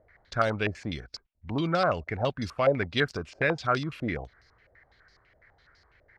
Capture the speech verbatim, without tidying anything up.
time they see it. Blue Nile can help you find the gift that says how you feel.